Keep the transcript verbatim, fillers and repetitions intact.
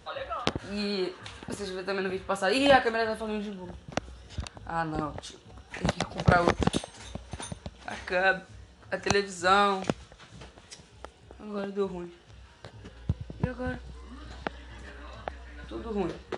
E vocês viram também no vídeo passado. Ih, a câmera tá falando de bug. Ah não, tio. Tem que comprar outra. A câmera, a televisão. Agora deu ruim. E agora? Tudo ruim.